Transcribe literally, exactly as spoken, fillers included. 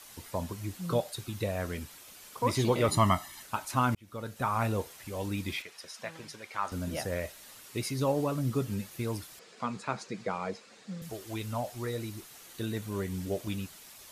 from, but you've got to be daring. This is what you're talking about. At times, you've got to dial up your leadership to step mm. into the chasm and yeah. say, this is all well and good and it feels fantastic, guys, mm. but we're not really delivering what we need